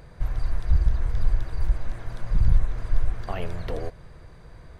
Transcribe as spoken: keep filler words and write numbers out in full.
아임도